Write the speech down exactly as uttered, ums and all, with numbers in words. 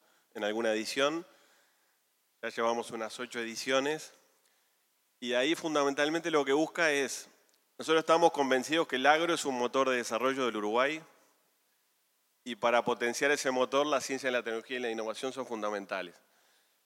en alguna edición. Ya llevamos unas ocho ediciones. Y ahí fundamentalmente lo que busca es, nosotros estamos convencidos que el agro es un motor de desarrollo del Uruguay. Y para potenciar ese motor, la ciencia, la tecnología y la innovación son fundamentales.